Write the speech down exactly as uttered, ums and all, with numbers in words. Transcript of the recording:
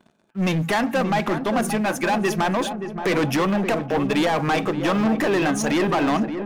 Me encanta Michael Thomas, tiene unas grandes manos, pero yo nunca pondría a Michael, yo nunca le lanzaría el balón